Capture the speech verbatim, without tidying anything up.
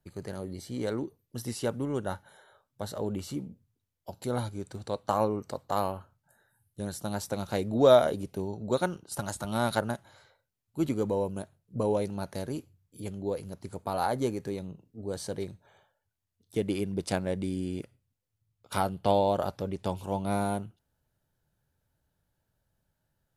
ikutin audisi, ya lu mesti siap dulu. Nah pas audisi oke okay lah gitu, total total jangan setengah-setengah kayak gua gitu. Gua kan setengah-setengah karena gue juga bawa bawain materi yang gua inget di kepala aja gitu, yang gua sering jadiin bercanda di kantor atau di tongkrongan.